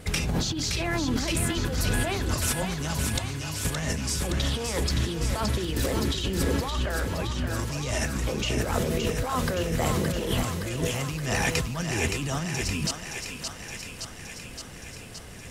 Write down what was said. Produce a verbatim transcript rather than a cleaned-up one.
She's sharing my secrets with him. Falling out, falling out friends. I can't be Buffy when she's with Walker. And she'd rather be with Walker than with me. Andy Mack, Monday at eight on Disney.